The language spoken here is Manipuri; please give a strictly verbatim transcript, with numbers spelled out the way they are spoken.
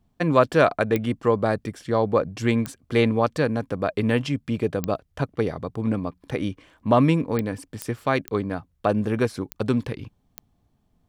ꯄ꯭ꯂꯦꯟ ꯋꯥꯇꯔ ꯑꯗꯒꯤ ꯄ꯭ꯔꯣꯕꯥꯏꯌꯣꯇꯤꯛꯁ ꯌꯥꯎꯕ ꯗ꯭ꯔꯤꯡꯛꯁ ꯄ꯭ꯂꯦꯟ ꯋꯥꯇꯔ ꯅꯠꯇꯕ ꯑꯦꯅꯔꯖꯤ ꯄꯤꯒꯗꯕ ꯊꯛꯄ ꯌꯥꯕ ꯄꯨꯝꯅꯃꯛ ꯊꯛꯏ ꯃꯃꯤꯡ ꯑꯣꯏꯅ ꯁ꯭ꯄꯦꯁꯤꯐꯥꯏꯗ ꯑꯣꯏꯅ ꯄꯟꯗ꯭ꯔꯒꯁꯨ ꯑꯗꯨꯝ ꯊꯛꯏ꯫